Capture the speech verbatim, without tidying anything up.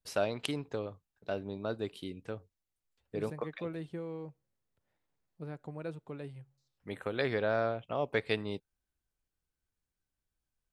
Estaba en quinto, las mismas de quinto. ¿Y Era un usted en qué colegio. colegio, o sea, cómo era su colegio? Mi colegio era, no, pequeñito.